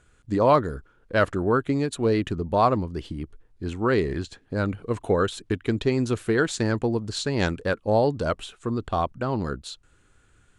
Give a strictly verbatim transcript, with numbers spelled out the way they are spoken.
The auger, after working its way to the bottom of the heap, is raised, and, of course, it contains a fair sample of the sand at all depths from the top downwards.